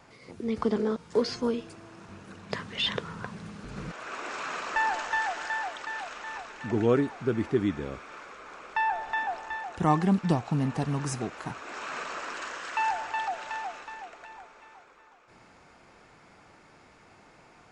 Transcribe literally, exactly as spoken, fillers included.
Neko da me usvoji. To bi želela. Govori da bih te video. Program dokumentarnog zvuka.